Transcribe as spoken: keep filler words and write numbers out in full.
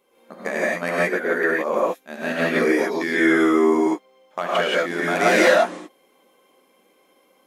Okay, make it very low, and then you'll be able to punch out to Maria.